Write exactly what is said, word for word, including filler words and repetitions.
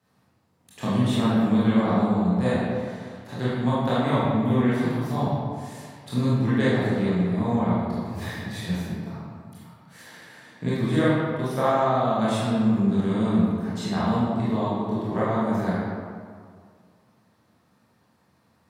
점심시간에 동료들과 나눠 먹는데 다들 고맙다며 음료를 사줘서 저는 물배 가득이었네요 라고 또 보내주셨습니다. 도시락도 싸가시는 분들은 같이 나눠 먹기도 하고 또 돌아가면서